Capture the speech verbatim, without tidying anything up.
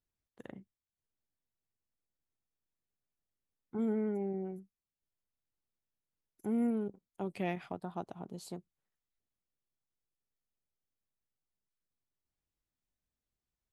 对，嗯嗯，OK，好的好的好的，行，